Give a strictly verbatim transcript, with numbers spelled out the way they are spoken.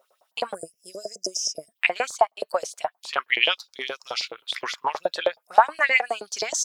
И мы, его ведущие, Олеся и Костя. Всем привет. Привет, наши слушатели. Можно теле? Вам, наверное, интересно,